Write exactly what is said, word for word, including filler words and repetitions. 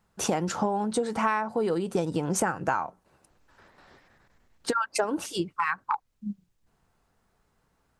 填充，就是它会有一点影响到，就整体还好。